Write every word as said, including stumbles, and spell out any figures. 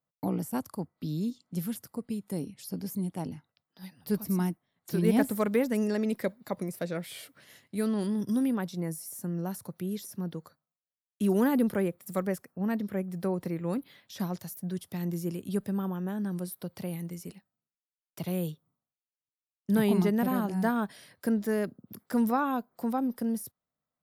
au lăsat copii de vârstă copiii tăi și s-au dus în Italia. Tu-ți mai E ca tu vorbești, dar la mine capul mi se face așa. Eu nu, nu, nu-mi imaginez să-mi las copiii și să mă duc. E una din proiecte, îți vorbesc, una din proiecte de două, trei luni și alta să te duci pe ani de zile. Eu pe mama mea n-am văzut-o trei ani de zile. Trei. Noi, acum, în general, da, când cândva, cumva, când mi